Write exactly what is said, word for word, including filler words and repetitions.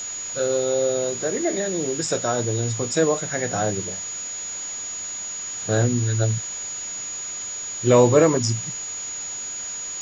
آه تقريبا يعني لسه تعادل، انا كنت سايب اخر حاجه تعادل يعني. فاهم انا. لو بيراميدز